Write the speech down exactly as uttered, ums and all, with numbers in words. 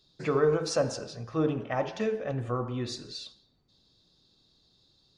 Derivative senses, including adjective and verb uses.